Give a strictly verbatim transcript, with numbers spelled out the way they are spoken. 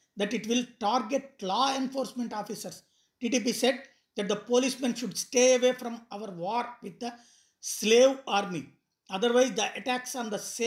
that it will target law enforcement officers. T T P said that the policemen should stay away from our war with the slave army. Otherwise, the attacks on the